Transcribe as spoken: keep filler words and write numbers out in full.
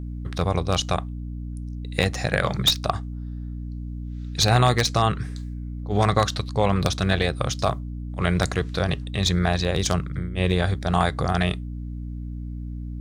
kryptovaluutasta Ethereumista. Ja sehän oikeastaan, kun vuonna kaksituhattakolmetoista neljätoista oli niitä kryptojen ensimmäisiä ison mediahypen aikoja, niin